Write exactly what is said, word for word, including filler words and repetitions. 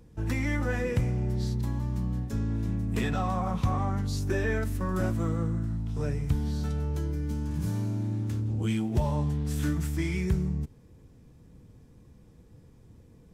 erased. In our hearts they're forever placed. We walk through fields